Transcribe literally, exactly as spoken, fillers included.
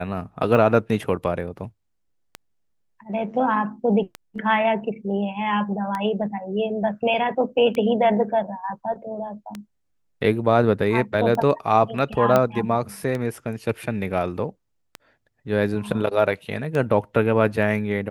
है ना, अगर आदत नहीं छोड़ पा रहे हो तो। अरे तो आपको दिखाया किस लिए है? आप दवाई बताइए। बस मेरा तो पेट ही दर्द कर रहा था थोड़ा सा। एक बात बताइए, आपको पहले तो पता आप नहीं ना क्या थोड़ा क्या दिमाग है। से मिसकंसेप्शन निकाल दो। जो एजम्पशन हाँ। लगा रखी है ना कि डॉक्टर के पास जाएंगे,